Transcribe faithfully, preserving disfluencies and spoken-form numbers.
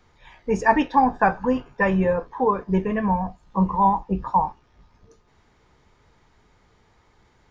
Les habitants fabriquent d'ailleurs pour l'événement un grand écran.